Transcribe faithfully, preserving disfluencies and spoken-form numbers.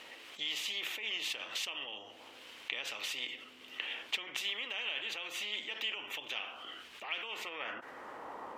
意思非常深奧嘅一首詩。從字面睇嚟，呢首詩一啲都唔複雜，大多數人